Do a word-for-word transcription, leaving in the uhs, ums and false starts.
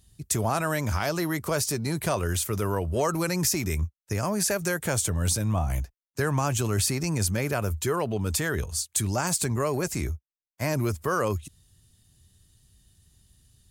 To honoring highly requested new colors for their award-winning seating, they always have their customers in mind. Their modular seating is made out of durable materials to last and grow with you. And with Burrow...